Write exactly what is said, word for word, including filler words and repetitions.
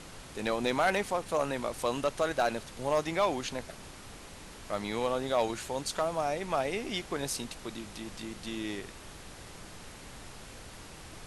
Entendeu? O Neymar nem falando Neymar, falando da atualidade, né? Tipo o Ronaldinho Gaúcho, né, cara? Pra mim o Ronaldinho Gaúcho foi um dos caras mais, mais ícone, assim, tipo, de... de, de, de...